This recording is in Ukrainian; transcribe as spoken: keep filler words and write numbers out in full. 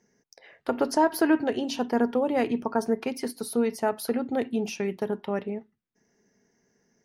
Тобто це абсолютно інша територія і показники ці стосуються абсолютно іншої території.